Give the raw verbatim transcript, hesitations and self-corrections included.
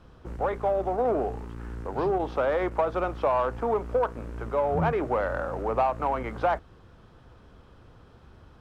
Break all the rules. The rules say presidents are too important to go anywhere without knowing exactly